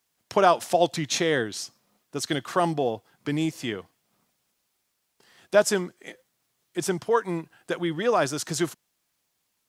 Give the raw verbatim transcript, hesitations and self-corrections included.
put out faulty chairs that's going to crumble beneath you. That's Im- it's important that we realize this, because if